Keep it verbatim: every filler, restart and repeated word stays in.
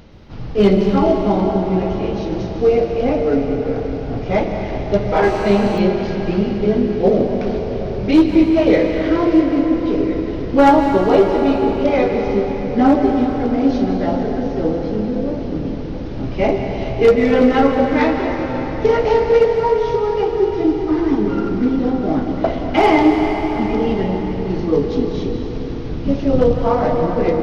In telephone communications, wherever you go, okay? The first thing is to be informed. Be prepared. How do you be prepared? Well, the way to be prepared is to know the information about the facility you're working in, okay? If you're in medical practice, get every brochure that you can find, read up on it. And you can even use little cheat sheets. Get your little card and put it